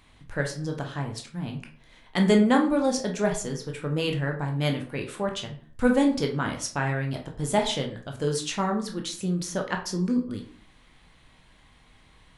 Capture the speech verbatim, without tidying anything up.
persons of the highest rank, and the numberless addresses which were made her by men of great fortune, prevented my aspiring at the possession of those charms which seemed so absolutely